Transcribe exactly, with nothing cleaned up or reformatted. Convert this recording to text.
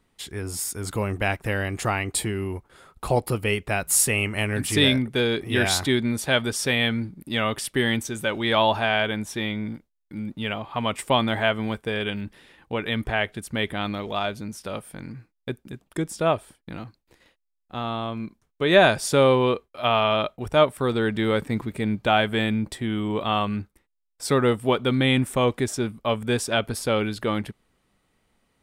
is is going back there and trying to cultivate that same energy. And seeing that, the your yeah. students have the same, you know, experiences that we all had, and seeing, you know, how much fun they're having with it and what impact it's making on their lives and stuff. And it, it's good stuff, you know. Um, but yeah, so uh, without further ado, I think we can dive into um, sort of what the main focus of, of this episode is going to